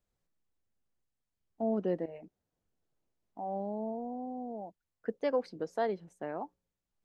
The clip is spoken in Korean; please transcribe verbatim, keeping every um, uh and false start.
어, 네네. 어, 그때가 혹시 몇 살이셨어요?